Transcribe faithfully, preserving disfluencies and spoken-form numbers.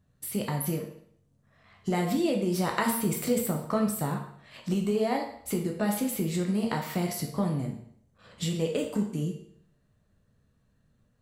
c'est à zéro. La vie est déjà assez stressante comme ça. L'idéal, c'est de passer ses journées à faire ce qu'on aime. Je l'ai écouté.